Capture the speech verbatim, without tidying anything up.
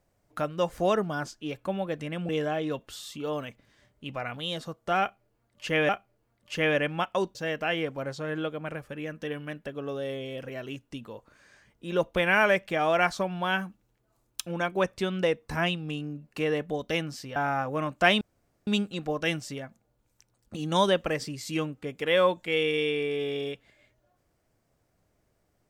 buscando formas y es como que tiene variedad y opciones. Y para mí eso está chévere. Chévere, es más ese detalle, por eso es lo que me refería anteriormente con lo de realístico. Y los penales que ahora son más una cuestión de timing que de potencia. Bueno, timing y potencia. Y no de precisión, que creo que